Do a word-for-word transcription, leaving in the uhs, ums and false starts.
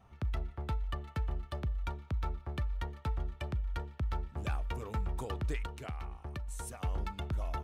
La Broncoteca Soundcore.